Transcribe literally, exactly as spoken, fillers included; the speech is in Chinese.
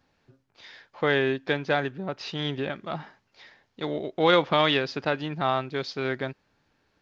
会跟家里比较亲一点吧。因为我我有朋友也是，他经常就是跟